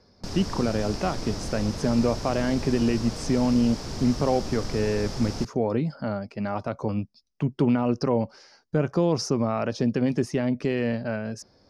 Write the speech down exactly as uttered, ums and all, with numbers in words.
Piccola realtà che sta iniziando a fare anche delle edizioni in proprio che Fumetti Fuori, eh, che è nata con tutto un altro percorso, ma recentemente si è anche eh,